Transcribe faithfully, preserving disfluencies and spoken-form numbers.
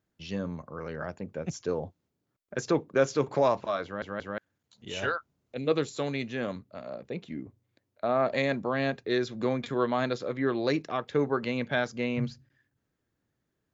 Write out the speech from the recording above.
Jim earlier. I think that's still that still that still qualifies, right? Right, right. Yeah. Sure. Another Sony Jim. Uh, thank you. Uh, and Brant is going to remind us of your late October Game Pass games.